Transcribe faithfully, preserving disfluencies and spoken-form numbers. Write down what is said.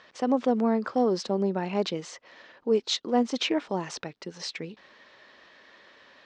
Some of them were enclosed only by hedges, which lends a cheerful aspect to the street.